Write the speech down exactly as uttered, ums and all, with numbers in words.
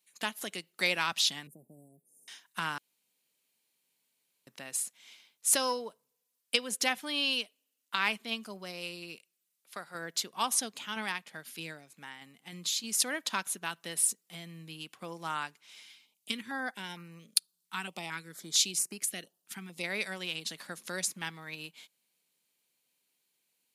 that's like a great option uh, with this. So it was definitely, I think, a way for her to also counteract her fear of men. And she sort of talks about this in the prologue. In her um, autobiography, she speaks that from a very early age, like her first memory